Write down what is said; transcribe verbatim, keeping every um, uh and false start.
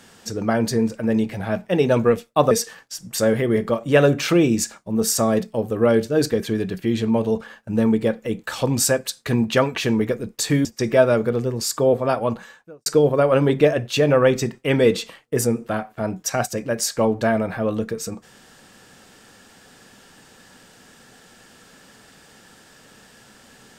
to the mountains, and then you can have any number of others. So here we've got yellow trees on the side of the road. Those go through the diffusion model, and then we get a concept conjunction. We get the two together. We've got a little score for that one, little score for that one, and we get a generated image. Isn't that fantastic? Let's scroll down and have a look at some.